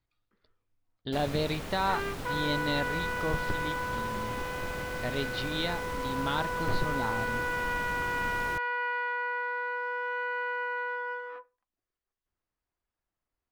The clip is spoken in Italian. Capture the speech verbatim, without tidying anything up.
La verità di Enrico Filippini, regia di Marco Solari.